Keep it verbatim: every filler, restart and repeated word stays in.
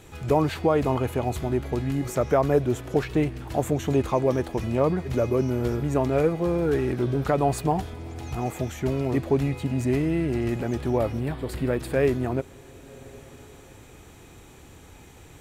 Dans le choix et dans le référencement des produits, ça permet de se projeter en fonction des travaux à mettre au vignoble, de la bonne mise en œuvre et le bon cadencement hein, en fonction des produits utilisés et de la météo à venir sur ce qui va être fait et mis en œuvre.